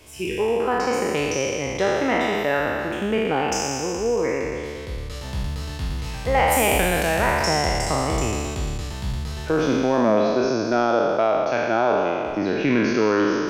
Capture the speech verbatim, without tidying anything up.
You all participated in a documentary film called Midnight in the War Room. Let's hear from the director, Tommy. First and foremost, this is not about technology. These are human stories